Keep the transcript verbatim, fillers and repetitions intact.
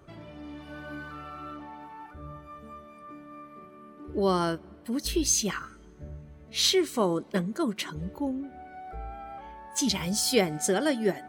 我不去想是否能够成功，既然选择了远